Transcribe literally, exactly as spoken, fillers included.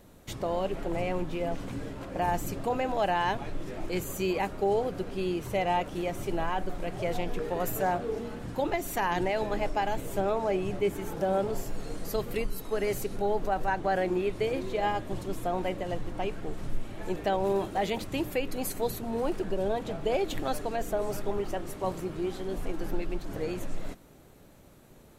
Histórico, né? É um dia para se comemorar esse acordo que será aqui assinado para que a gente possa começar, né, uma reparação aí desses danos sofridos por esse povo Avá-Guarani desde a construção da Hidrelétrica de Itaipu. Então, a gente tem feito um esforço muito grande desde que nós começamos com o Ministério dos Povos Indígenas em dois mil e vinte e três.